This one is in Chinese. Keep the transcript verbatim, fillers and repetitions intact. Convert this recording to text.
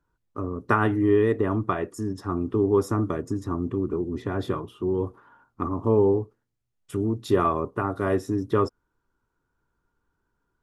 呃大约两百字长度或三百字长度的武侠小说，然后主角大概是叫